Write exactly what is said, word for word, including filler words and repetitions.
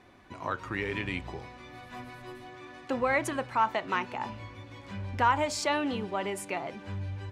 are created equal. The words of the prophet Micah. God has shown you what is good.